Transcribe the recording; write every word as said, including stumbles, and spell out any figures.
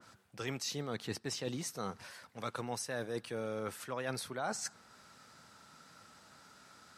Dream Team qui est spécialiste. On va commencer avec euh, Florian Soulas.